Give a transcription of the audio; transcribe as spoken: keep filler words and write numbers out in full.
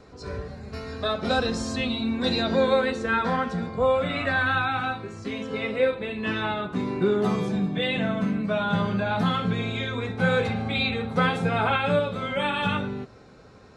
My blood is singing with your voice. I want to pour it out. The saints can't help me now. The ropes have been unbound. I hunt for you with thirty feet across the hollow ground.